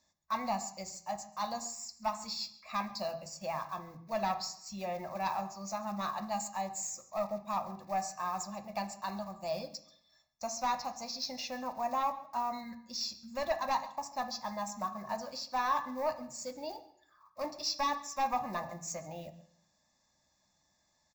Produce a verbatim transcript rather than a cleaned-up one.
anders ist als alles, was ich kannte bisher an Urlaubszielen oder also, sagen wir mal, anders als Europa und U S A, so halt eine ganz andere Welt. Das war tatsächlich ein schöner Urlaub. Ähm, ich würde aber etwas, glaube ich, anders machen. Also ich war nur in Sydney und ich war zwei Wochen lang in Sydney.